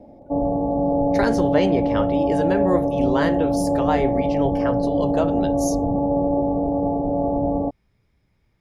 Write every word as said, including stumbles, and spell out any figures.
Transylvania County is a member of the Land of Skye Regional Council of Governments.